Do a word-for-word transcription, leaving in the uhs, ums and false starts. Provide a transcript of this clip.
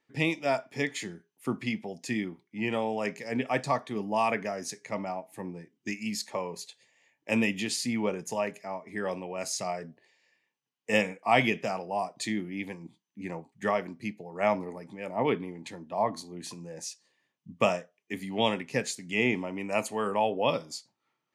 paint that picture for people too. You know, like I, I talk to a lot of guys that come out from the, the East Coast and they just see what it's like out here on the West Side. And I get that a lot too, even, you know, driving people around. They're like, man, I wouldn't even turn dogs loose in this. But if you wanted to catch the game, I mean, that's where it all was.